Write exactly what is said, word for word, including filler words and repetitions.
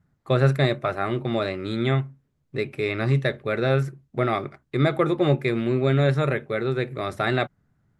cosas que me pasaron como de niño, de que no sé si te acuerdas, bueno, yo me acuerdo como que muy bueno de esos recuerdos de que cuando estaba en la